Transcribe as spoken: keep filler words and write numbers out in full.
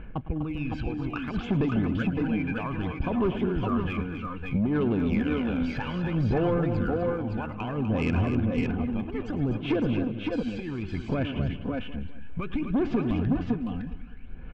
A police, how should they be regulated? Are they publishers? Are they merely uh, sounding boards? boards? What are they and how do they get out? It's a legitimate, legitimate series of questions. questions. But keep this in mind. This in mind.